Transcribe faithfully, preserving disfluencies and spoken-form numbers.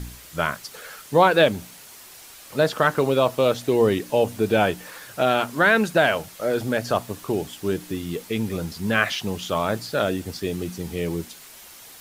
that. Right then, let's crack on with our first story of the day. Uh, Ramsdale has met up, of course, with the England's national sides. Uh, you can see a meeting here with